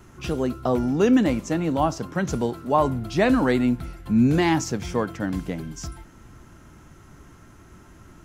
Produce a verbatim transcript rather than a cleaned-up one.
Actually eliminates any loss of principal while generating massive short-term gains.